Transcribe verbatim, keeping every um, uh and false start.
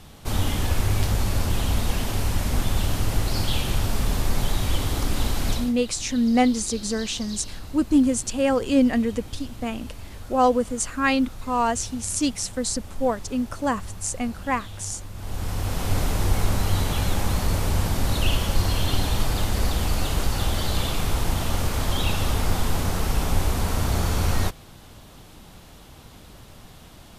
He makes tremendous exertions, whipping his tail in under the peat bank, while with his hind paws he seeks for support in clefts and cracks.